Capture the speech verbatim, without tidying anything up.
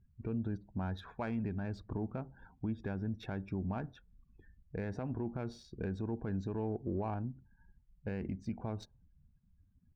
don't risk much. Find a nice broker which doesn't charge you much. Uh, some brokers uh, zero point zero one uh, it's equals